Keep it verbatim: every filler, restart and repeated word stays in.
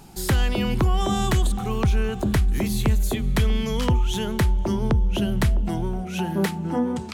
За ним голову вскружит, ведь я тебе нужен, нужен, нужен.